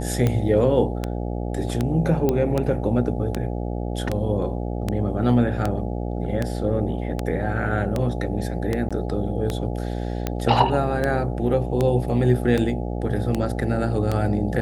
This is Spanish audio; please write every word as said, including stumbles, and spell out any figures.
Sí, yo, de hecho, nunca jugué Mortal Kombat, ¿te puedes creer? Yo, mi mamá no me dejaba, ni eso, ni G T A, no, es que es muy sangriento, todo eso. Yo jugaba era puro juego family friendly, por eso más que nada jugaba a Nintendo.